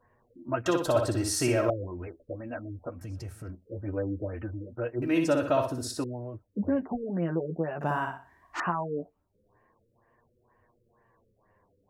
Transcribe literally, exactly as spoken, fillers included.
My job title is C O O, which, I mean, that means something different everywhere you go, doesn't it? But it means I look after the store. Can you tell me a little bit about how